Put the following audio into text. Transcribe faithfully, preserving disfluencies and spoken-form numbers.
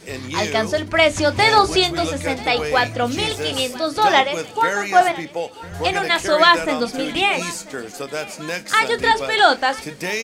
alcanzó el precio de doscientos sesenta y cuatro mil quinientos dólares cuando fue vendido en una subasta en dos mil diez. Hay otras pelotas